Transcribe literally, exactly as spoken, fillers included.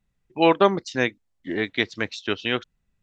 Oradan mı Çin'e e, geçmek istiyorsun yoksa